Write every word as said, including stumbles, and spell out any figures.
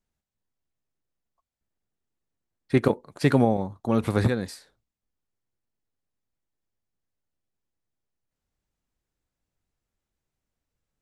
Sí, como, sí, como, como las profesiones.